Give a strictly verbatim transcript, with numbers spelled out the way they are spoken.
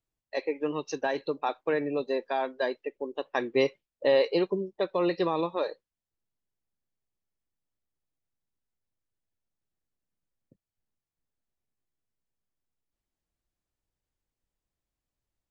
এক একজন হচ্ছে দায়িত্ব ভাগ করে নিল যে কার দায়িত্বে কোনটা থাকবে। আহ, এরকমটা করলে কি ভালো হয়?